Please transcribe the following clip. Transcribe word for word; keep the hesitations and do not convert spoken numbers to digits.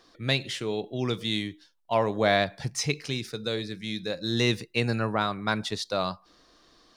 make sure all of you are aware, particularly for those of you that live in and around Manchester,